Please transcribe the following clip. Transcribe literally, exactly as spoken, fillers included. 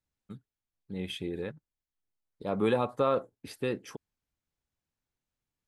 Nevşehir'e. Ya böyle hatta işte çok